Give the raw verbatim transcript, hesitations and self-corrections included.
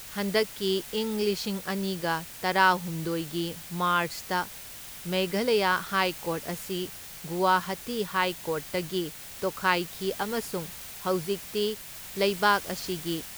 ꯍꯟꯗꯛꯀꯤ ꯏꯪ ꯂꯤꯁꯤꯡ ꯑꯅꯤꯒ ꯇꯔꯥꯍꯨꯝꯗꯣꯢꯒꯤ ꯃꯥꯔꯆꯇ ꯃꯦꯘꯥꯂꯌꯥ ꯍꯥꯏ ꯀꯣꯔꯠ ꯑꯁꯤ ꯒꯨꯋꯥꯍꯥꯇꯤ ꯍꯥꯏ ꯀꯣꯔꯠꯇꯒꯤ ꯇꯣꯈꯥꯏꯈꯤ ꯑꯃꯁꯨꯡ ꯍꯧꯖꯤꯛꯇꯤ ꯂꯩꯕꯥꯛ ꯑꯁꯤꯒꯤ